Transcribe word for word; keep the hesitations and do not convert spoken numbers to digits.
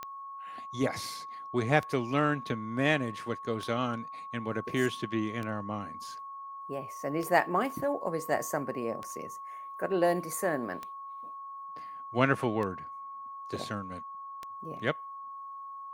Yes, we have to learn to manage what goes on in what appears Yes. to be in our minds. Yes. And is that my thought or is that somebody else's? Got to learn discernment. Wonderful word, Yeah. discernment. Yeah. Yep.